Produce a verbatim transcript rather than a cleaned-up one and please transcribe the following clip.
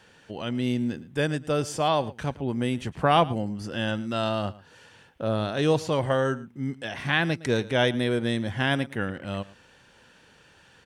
I mean, then it does solve a couple of major problems. And uh, uh, I also heard Haneker, a guy named, named Haneker, uh,